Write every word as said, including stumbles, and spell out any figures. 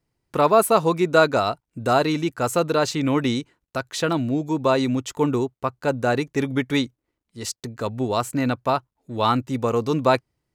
ಪ್ರವಾಸ ಹೋಗಿದ್ದಾಗ ದಾರಿಲಿ ಕಸದ್ ರಾಶಿ ನೋಡಿ ತಕ್ಷಣ ಮೂಗು ಬಾಯಿ ಮುಚ್ಕೊಂಡು ಪಕ್ಕದ್ ದಾರಿಗ್ ತಿರುಗ್ಬಿಟ್ವಿ. ಎಷ್ಟ್ ಗಬ್ಬು ವಾಸ್ನೆನಪ, ವಾಂತಿ ಬರೋದೊಂದ್ ಬಾಕಿ.